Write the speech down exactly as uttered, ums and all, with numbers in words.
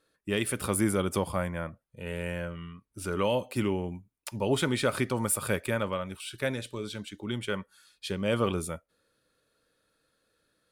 יעיף את חזיזה לצורך העניין. זה לא, כאילו, ברור שמי שהכי טוב משחק, כן? אבל אני חושב שכן יש פה איזה שהם שיקולים שהם, שהם מעבר לזה.